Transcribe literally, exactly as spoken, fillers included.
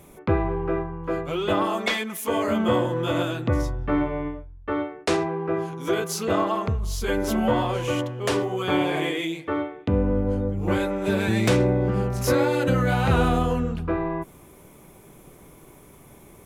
longing for a moment that's long since washed away. When they turn around